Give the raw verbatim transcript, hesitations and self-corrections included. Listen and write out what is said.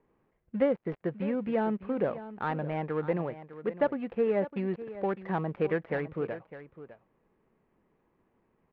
This is The View Beyond Pluto. I'm Amanda Rabinowitz with W K S U's sports commentator Terry Pluto.